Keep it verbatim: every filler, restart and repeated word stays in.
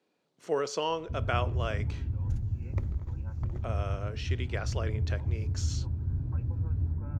For a song about like uh, shitty gaslighting techniques,